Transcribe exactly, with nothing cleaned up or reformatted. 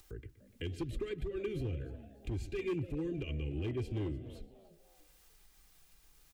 And subscribe to our newsletter to stay informed on the latest news.